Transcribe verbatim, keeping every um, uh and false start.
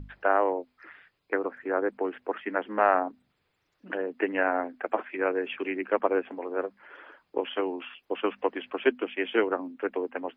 está o que a velocidade, pois, por si mesma eh, teña capacidade xurídica para desenvolver os seus, os seus propios proxectos, e ese é o gran reto que temos